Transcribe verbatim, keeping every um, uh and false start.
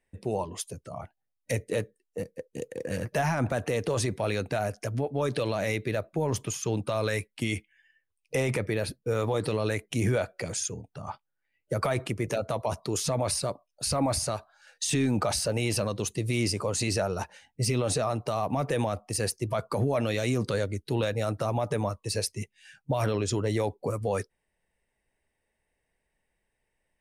puolustetaan. Et, et, et, et, tähän pätee tosi paljon tämä, että voitolla ei pidä puolustussuuntaa leikkiä, eikä pidä voitolla leikkiä hyökkäyssuuntaa. Ja kaikki pitää tapahtua samassa, samassa synkassa niin sanotusti viisikon sisällä, niin silloin se antaa matemaattisesti, vaikka huonoja iltojakin tulee, niin antaa matemaattisesti mahdollisuuden joukkueen voittaa.